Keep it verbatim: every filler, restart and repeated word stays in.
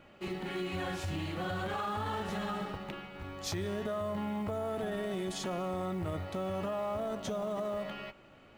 चिदंबरेश Nataraj